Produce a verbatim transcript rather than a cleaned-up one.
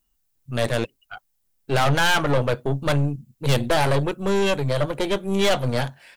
ในทะเลอะแล้วหน้ามันลงไปปุ๊บมันเห็นแต่อะไรมืดๆอย่างเงี้ยแล้วมันก็เงียบๆอย่างเงี้ย